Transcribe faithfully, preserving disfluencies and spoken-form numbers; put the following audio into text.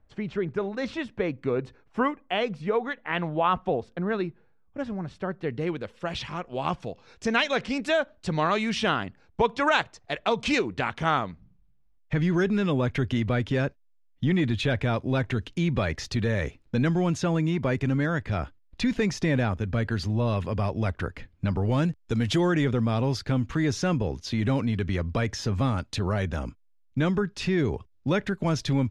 It's featuring delicious baked goods, fruit, eggs, yogurt, and waffles. And really, who doesn't want to start their day with a fresh, hot waffle? Tonight, La Quinta, tomorrow you shine. Book direct at L Q dot com. Have you ridden an electric e-bike yet? You need to check out Lectric E-Bikes today, the number one selling e-bike in America. Two things stand out that bikers love about Lectric. Number one, the majority of their models come pre-assembled, so you don't need to be a bike savant to ride them. Number two, Lectric wants to